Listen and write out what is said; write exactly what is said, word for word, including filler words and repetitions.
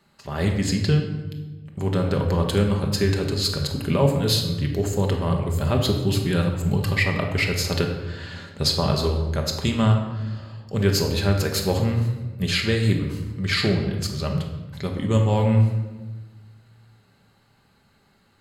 zwei Visite, wo dann der Operateur noch erzählt hat, dass es ganz gut gelaufen ist und die Bruchpforte war ungefähr halb so groß, wie er vom Ultraschall abgeschätzt hatte. Das war also ganz prima. Und jetzt sollte ich halt sechs Wochen nicht schwer heben, mich schonen insgesamt. Ich glaube, übermorgen